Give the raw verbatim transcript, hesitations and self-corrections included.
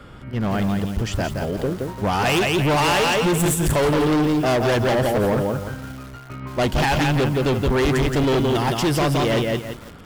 You know, I need to push that boulder. Right? Right? This is totally uh, Red Ball four. Like having the, the, the bridge with the little notches on the edge.